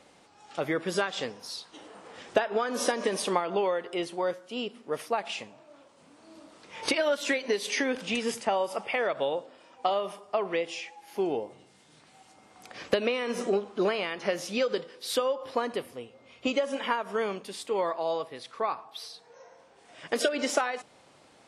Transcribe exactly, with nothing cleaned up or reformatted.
of your possessions. That one sentence from our Lord is worth deep reflection. To illustrate this truth, Jesus tells a parable of a rich fool. The man's land has yielded so plentifully, he doesn't have room to store all of his crops. And so he decides